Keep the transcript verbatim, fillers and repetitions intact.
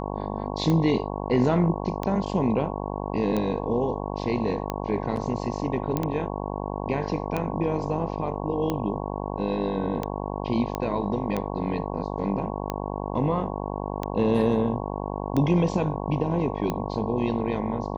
Hı hı. Şimdi ezan bittikten sonra e, o şeyle frekansın sesiyle kalınca gerçekten biraz daha farklı oldu. E, Keyif de aldım yaptığım meditasyondan. Ama e, Evet. bugün mesela bir daha yapıyordum. Sabah uyanır uyanmaz